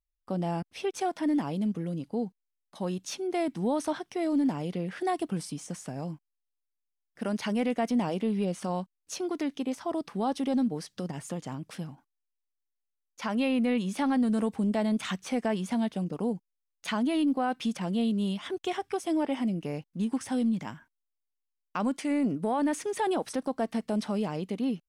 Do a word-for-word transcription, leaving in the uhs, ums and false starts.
거나 휠체어 타는 아이는 물론이고 거의 침대에 누워서 학교에 오는 아이를 흔하게 볼 수 있었어요. 그런 장애를 가진 아이를 위해서 친구들끼리 서로 도와주려는 모습도 낯설지 않고요. 장애인을 이상한 눈으로 본다는 자체가 이상할 정도로 장애인과 비장애인이 함께 학교 생활을 하는 게 미국 사회입니다. 아무튼 뭐 하나 승산이 없을 것 같았던 저희 아이들이